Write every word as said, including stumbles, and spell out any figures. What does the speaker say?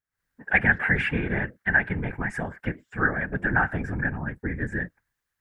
I can appreciate it and I can make myself get through it, but they're not things I'm gonna like revisit